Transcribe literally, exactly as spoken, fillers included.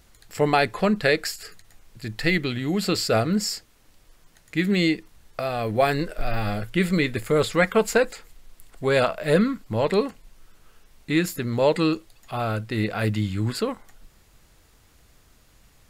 from my context, the table user sums, give me uh, one, uh, give me the first record set where M model is the model, uh, the I D user,